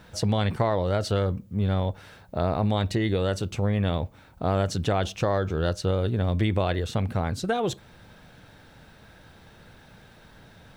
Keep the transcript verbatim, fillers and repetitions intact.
That's a Monte Carlo. That's a, you know, uh, a Montego. That's a Torino. Uh, that's a Dodge Charger. That's a, you know, a B-body of some kind. So that was